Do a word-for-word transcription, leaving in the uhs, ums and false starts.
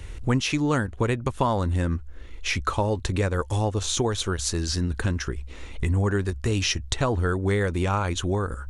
When she learnt what had befallen him, she called together all the sorceresses in the country, in order that they should tell her where the eyes were.